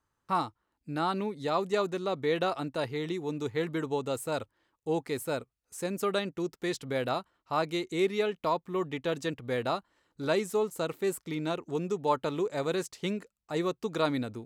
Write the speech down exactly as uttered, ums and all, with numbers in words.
ಹಾಂ ನಾನು ಯಾವ್ದ್ಯಾವ್ದೆಲ್ಲ ಬೇಡ ಅಂತ ಹೇಳಿ ಒಂದು ಹೇಳ್ಬಿಡ್ಬೋದಾ sir okay sir Sensodyne toothpaste ಬೇಡ ಹಾಗೆ ಏರಿಯಲ್ ಟಾಪ್ ಲೋಡ್ ಡಿಟರ್ಜೆಂಟ್ ಬೇಡ ಲೈಝೋಲ್ ಸರ್ಫೇಸ್ ಕ್ಲೀನರ್ ಒಂದು ಬಾಟಲ್ಲು ಎವರೆಸ್ಟ್ ಹಿಂಗ್ ಐವತ್ತು ಗ್ರಾಮಿನದು.